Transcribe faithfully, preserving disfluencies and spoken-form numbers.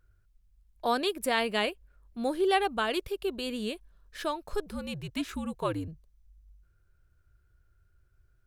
অনেক জায়গায় মহিলারা বাড়ি থেকে বেরিয়ে শঙ্খধ্বনি দিতে শুরু করেন।